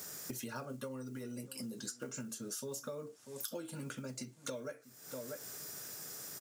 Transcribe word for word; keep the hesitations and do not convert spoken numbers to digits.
If you haven't, don't worry, there'll be a link in the description to the source code, or you can implement it direct, direct.